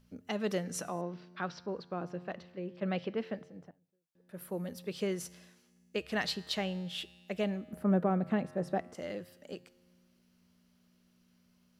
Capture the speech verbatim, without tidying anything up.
evidence of how sports bars effectively can make a difference in terms of performance, because it can actually change, again, from a biomechanics perspective, it